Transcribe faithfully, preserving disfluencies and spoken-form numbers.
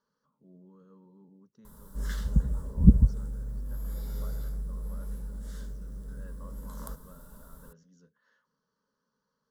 وتيتو والمصانع تقعدوا مع بعض قعدة لذيذة.